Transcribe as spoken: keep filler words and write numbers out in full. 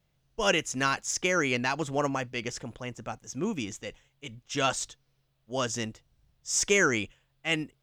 but it's not scary. And that was one of my biggest complaints about this movie, is that it just wasn't scary. And